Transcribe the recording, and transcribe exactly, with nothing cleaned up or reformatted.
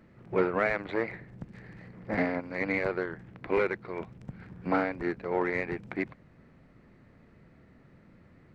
with Ramsey and any other political minded oriented people.